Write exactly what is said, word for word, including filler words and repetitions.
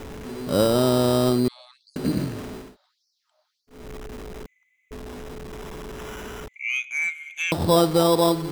Um... خذ رب